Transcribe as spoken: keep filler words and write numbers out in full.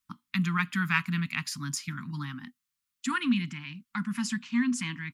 and Director of Academic Excellence here at Willamette. Joining me today are Professor Karen Sandrick